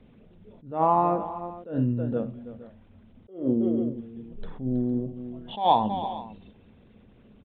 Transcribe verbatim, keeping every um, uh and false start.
that and O to harm.